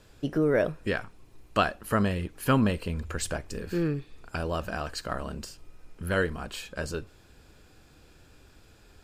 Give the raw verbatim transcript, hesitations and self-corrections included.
guru. Yeah. But from a filmmaking perspective, mm. I love Alex Garland very much as a